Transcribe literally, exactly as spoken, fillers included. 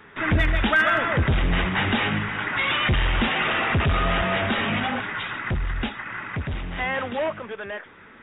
And welcome to the next